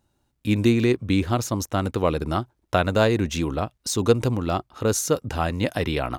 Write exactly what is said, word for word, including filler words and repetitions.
ഇന്ത്യയിലെ ബീഹാർ സംസ്ഥാനത്ത് വളരുന്ന തനതായ രുചിയുള്ള, സുഗന്ധമുള്ള ഹ്രസ്വ ധാന്യ അരിയാണ്.